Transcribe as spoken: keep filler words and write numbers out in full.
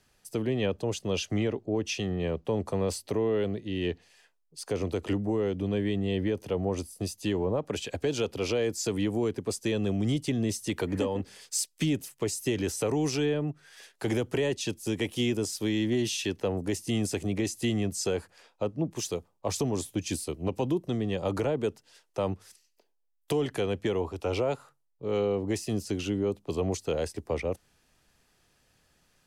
Представление о том, что наш мир очень тонко настроен и, скажем так, любое дуновение ветра может снести его напрочь, опять же, отражается в его этой постоянной мнительности, когда он спит в постели с оружием, когда прячет какие-то свои вещи там в гостиницах, не гостиницах. Ну, потому что, а что может случиться? Нападут на меня, ограбят там только на первых этажах э, в гостиницах живет, потому что, а если пожар?